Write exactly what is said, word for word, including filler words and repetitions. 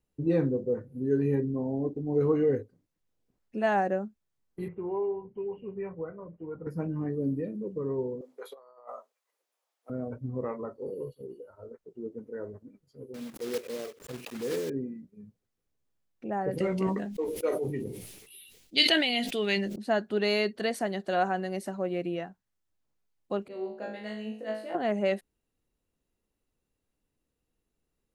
Yendo, pues. Y yo dije, no, ¿cómo dejo yo esto? Claro. Y tuvo, tuvo sus días buenos, tuve tres años ahí vendiendo, pero empezó a, a mejorar la cosa y ya después tuve que entregar las mesas, porque no podía pagar alquiler y... Claro, te Eso es más entiendo. o menos la acogida. Yo también estuve, o sea, duré tres años trabajando en esa joyería, porque hubo un cambio en la administración, el jefe